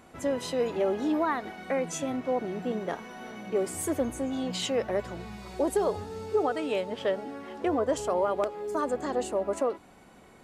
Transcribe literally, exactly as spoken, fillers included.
就是有一万二千多名病的，有四分之一是儿童。我就用我的眼神，用我的手啊，我抓着他的手，我说